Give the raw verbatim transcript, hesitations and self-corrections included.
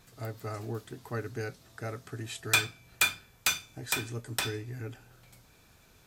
I've uh, worked it quite a bit, got it pretty straight. Actually, it's looking pretty good.